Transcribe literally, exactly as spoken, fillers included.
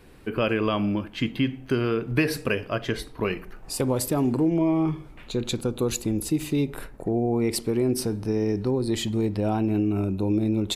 pe care l-am citit despre acest proiect. Sebastian Brumă, cercetător științific cu experiență de douăzeci și doi de ani în domeniul